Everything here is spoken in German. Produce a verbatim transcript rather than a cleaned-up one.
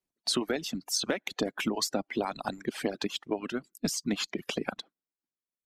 Zu welchem Zweck der Klosterplan angefertigt wurde, ist nicht geklärt.